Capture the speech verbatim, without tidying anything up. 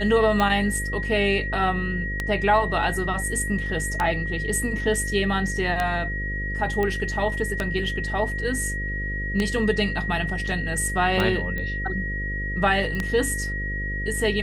Wenn du aber meinst, okay, ähm, der Glaube, also was ist ein Christ eigentlich? Ist ein Christ jemand, der katholisch getauft ist, evangelisch getauft ist? Nicht unbedingt nach meinem Verständnis, weil, Nein, auch nicht. weil ein Christ ist ja jemand,